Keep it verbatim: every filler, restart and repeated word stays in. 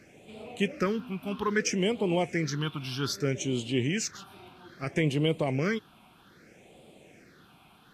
que estão com comprometimento no atendimento de gestantes de risco, atendimento à mãe.